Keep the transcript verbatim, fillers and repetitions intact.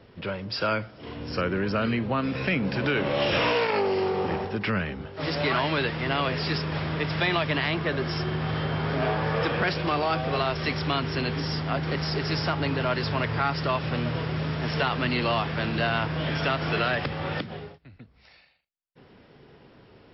Dream, so... So there is only one thing to do. Live the dream. Just get on with it, you know. It's just... It's been like an anchor that's depressed my life for the last six months, and it's it's, it's just something that I just want to cast off and, and start my new life, and uh, it starts today.